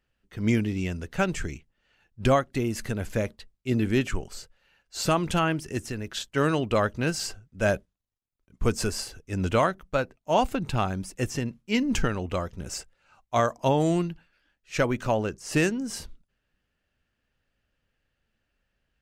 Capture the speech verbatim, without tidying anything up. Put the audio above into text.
community and the country, dark days can affect individuals. Sometimes it's an external darkness that puts us in the dark, but oftentimes it's an internal darkness. Our own, shall we call it, sins,